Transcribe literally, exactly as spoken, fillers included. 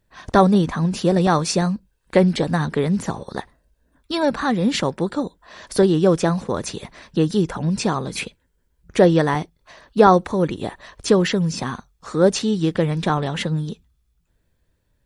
到内堂提了药箱，跟着那个人走了。因为怕人手不够，所以又将伙计也一同叫了去。这一来，药铺里就剩下何七一个人照料生意。